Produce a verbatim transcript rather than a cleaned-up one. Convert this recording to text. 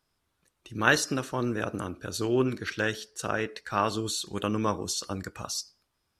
Die meisten davon werden an Person, Geschlecht, Zeit, Kasus oder Numerus angepasst.